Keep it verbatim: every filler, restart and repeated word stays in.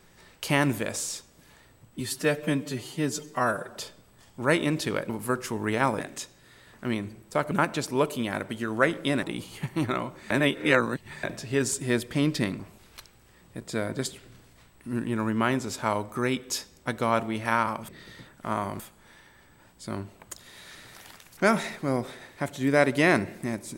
canvas. You step into his art, right into it, virtual reality. I mean, talk not just looking at it, but you're right in it, you know. And yeah, his his painting, it uh, just you know reminds us how great a God we have. Um, so, well, we'll have to do that again. It's